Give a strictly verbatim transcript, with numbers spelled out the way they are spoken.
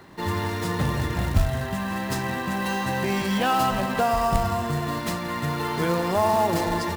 Be young and dumb, we'll always